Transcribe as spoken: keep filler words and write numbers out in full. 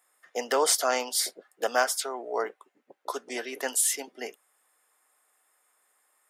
In those times, the masterwork could be written simply